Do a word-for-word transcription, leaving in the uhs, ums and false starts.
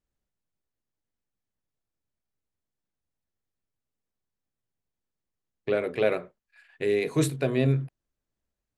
Claro, claro. Eh, justo también